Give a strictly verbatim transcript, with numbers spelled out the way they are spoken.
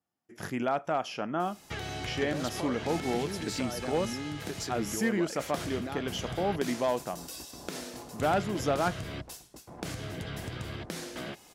תחילת השנה, כשהם נסעו להוגוורטס בקינגס קרוס, אז סיריוס הפך להיות כלב שחור וליווה אותם. ואז הוא זרק